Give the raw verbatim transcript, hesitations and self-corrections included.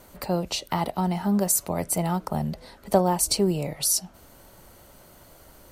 coach at Onehunga Sports in Auckland for the last two years.